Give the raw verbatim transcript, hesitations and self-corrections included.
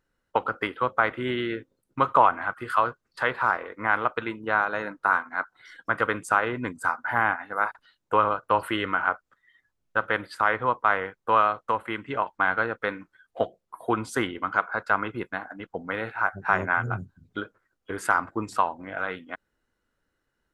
ปกติทั่วไปที่เมื่อก่อนนะครับที่เขาใช้ถ่ายงานรับปริญญาอะไรต่างๆนะครับมันจะเป็นไซส์หนึ่งสามห้าใช่ปะตัวตัวฟิล์มอะครับจะเป็นไซส์ทั่วไปตัวตัวฟิล์มที่ออกมาก็จะเป็นหกคูณสี่มั้งครับถ้าจำไม่ผิดนะอันนี้ผมไม่ได้ถ่ายถ่ายนานละหรือหรือสามคูณสองเนี่ยอะไรอย่างเงี้ย